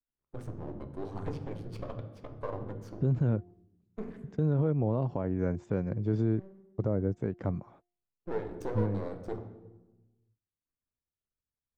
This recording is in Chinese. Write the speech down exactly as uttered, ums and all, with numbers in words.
为什么我们不花钱叫人家帮我们处理？真的，真的会磨到怀疑人生呢。就是我到底在这里干嘛？对，最后呢，就